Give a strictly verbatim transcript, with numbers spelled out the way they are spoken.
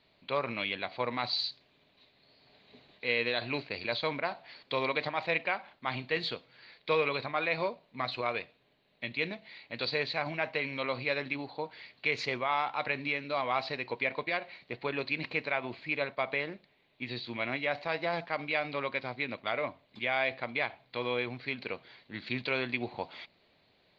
entorno y en las formas eh, de las luces y las sombras, todo lo que está más cerca, más intenso. Todo lo que está más lejos, más suave. ¿Entiendes? Entonces esa es una tecnología del dibujo que se va aprendiendo a base de copiar, copiar. Después lo tienes que traducir al papel y dices tú, bueno, ya está ya cambiando lo que estás viendo. Claro, ya es cambiar. Todo es un filtro. El filtro del dibujo.